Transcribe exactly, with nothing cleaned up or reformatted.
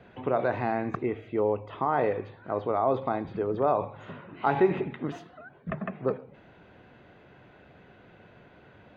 Put out their hands if you're tired. That was what I was planning to do as well. I think, look,